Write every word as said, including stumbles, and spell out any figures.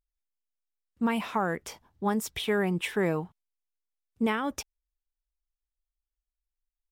My heart, once pure and true, now